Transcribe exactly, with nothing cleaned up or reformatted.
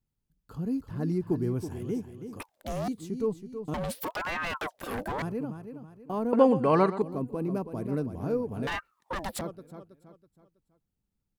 खरै थालिएको व्यवसायले कति छिटो मारेर अरबौं डलरको कम्पनीमा परिणत भयो भने